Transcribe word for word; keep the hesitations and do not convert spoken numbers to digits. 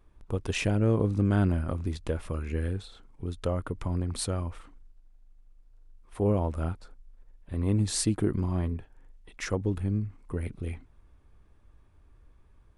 But the shadow of the manner of these Defarges was dark upon himself. For all that, and in his secret mind, it troubled him greatly.